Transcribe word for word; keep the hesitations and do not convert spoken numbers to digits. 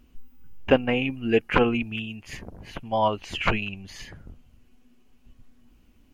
The name literally means "small streams".